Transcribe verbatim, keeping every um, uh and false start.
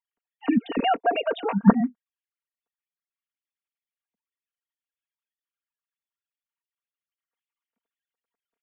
둘 중에 어떤 게 더 좋아해?